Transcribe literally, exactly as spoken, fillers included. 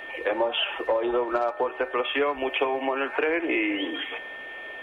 Hemos oído una fuerte explosión, mucho humo en el tren y